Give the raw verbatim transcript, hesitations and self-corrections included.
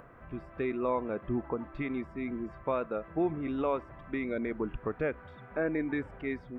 to stay longer to continue seeing his father, whom he lost being unable to protect. And in this case,